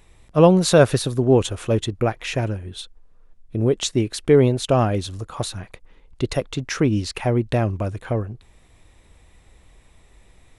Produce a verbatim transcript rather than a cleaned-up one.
Along the surface of the water floated black shadows, in which the experienced eyes of the Cossack detected trees carried down by the current.